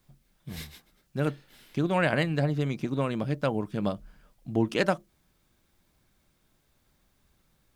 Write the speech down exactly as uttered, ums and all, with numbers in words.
어. 내가 개그 동아리 안 했는데 한희쌤이 개그 동아리 막 했다고 그렇게 막 뭘 깨닫